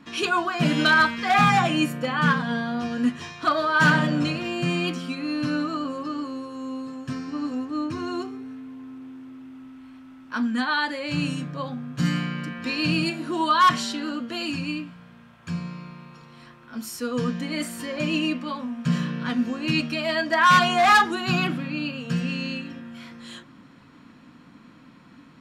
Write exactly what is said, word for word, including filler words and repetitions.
here with my face down. Oh, I need you. I'm not able to be who I should be. I'm so disabled, I'm weak and I am weary.